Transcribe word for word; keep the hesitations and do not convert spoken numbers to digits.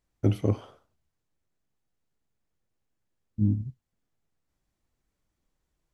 Einfach. Hm.